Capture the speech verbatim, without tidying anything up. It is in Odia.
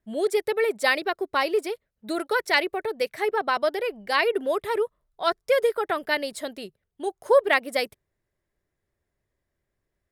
ମୁଁ ଯେତେବେଳେ ଜାଣିବାକୁ ପାଇଲି ଯେ ଦୁର୍ଗ ଚାରିପଟ ଦେଖାଇବା ବାବଦରେ ଗାଇଡ୍ ମୋ'ଠାରୁ ଅତ୍ୟଧିକ ଟଙ୍କା ନେଇଛନ୍ତି, ମୁଁ ଖୁବ୍ ରାଗିଯାଇଥିଲି।